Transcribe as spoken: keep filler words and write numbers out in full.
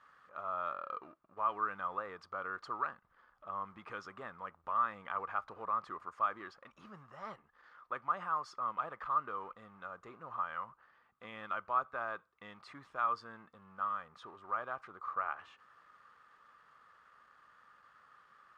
uh, while we're in L A, it's better to rent. Um, because again, like buying, I would have to hold on to it for five years. And even then, like my house, um, I had a condo in uh, Dayton, Ohio, and I bought that in two thousand nine. So it was right after the crash.